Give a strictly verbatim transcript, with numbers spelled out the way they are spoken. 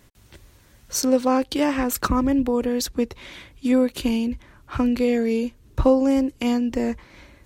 Slovakia has common borders with Ukraine, Hungary, Poland and the